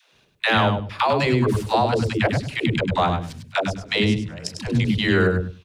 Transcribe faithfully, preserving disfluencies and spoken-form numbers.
Now, how they were flawlessly executing the plan as amazing, right? Sometimes you hear